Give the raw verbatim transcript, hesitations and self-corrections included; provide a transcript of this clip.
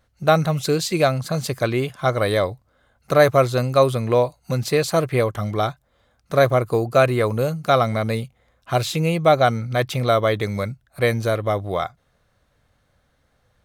दानथामसो सिगां सानसेखालि हाग्रायाव द्राइभारजों गावजोंल मोनसे सारभेयाव थांब्ला द्राइभारखौ गारियावनो गालांनानै हार्सिङै बागान नायथिंला बायदोंमोन रेन्जार बाबुआ।